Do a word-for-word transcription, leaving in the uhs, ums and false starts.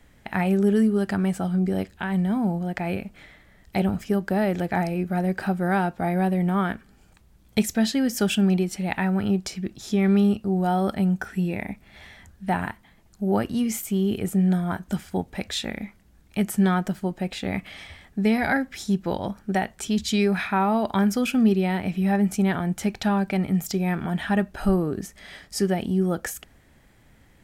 I literally would look at myself and be like, I know, like I, I don't feel good. Like I rather cover up or I rather not. Especially with social media today, I want you to hear me well and clear that what you see is not the full picture. It's not the full picture. There are people that teach you how on social media, if you haven't seen it on TikTok and Instagram, on how to pose so that you look